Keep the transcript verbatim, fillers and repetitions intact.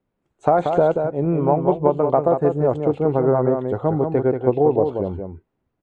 Цаашлаад энэ нь монгол болон гадаад хэлний орчуулгын программыг зохион бүтээхэд тулгуур болох юм.